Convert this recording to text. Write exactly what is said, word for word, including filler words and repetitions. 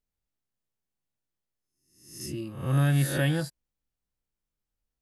Sí, uno de mis sueños